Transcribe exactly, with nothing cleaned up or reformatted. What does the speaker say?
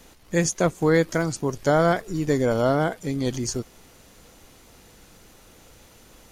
Esta fue transportada y degradada en el isótopo.